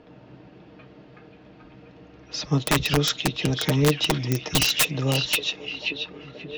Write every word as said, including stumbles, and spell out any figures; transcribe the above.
смотреть русские кинокомедии две тысячи двадцать